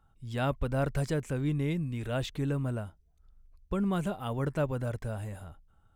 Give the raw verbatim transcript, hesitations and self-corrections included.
या पदार्थाच्या चवीने निराश केलं मला, पण माझा आवडता पदार्थ आहे हा.